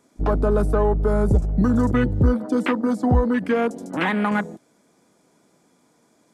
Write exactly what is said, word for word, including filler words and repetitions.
Batalha só pesa. Menino bem que perde, já sobre a sua amiguete.